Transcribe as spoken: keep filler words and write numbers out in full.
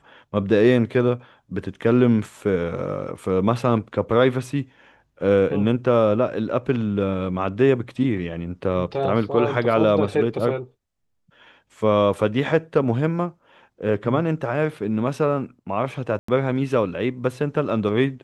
مبدئيا كده بتتكلم في في مثلا كبرايفسي، ان مم. انت، لا الابل آه، معديه بكتير، يعني انت انت بتتعامل ف... كل انت حاجه في على افضل مسؤوليه حته اب. فعلا. ف... فدي حته مهمه. آه، مم. كمان انت عارف ان مثلا، معرفش هتعتبرها ميزه ولا عيب، بس انت الاندرويد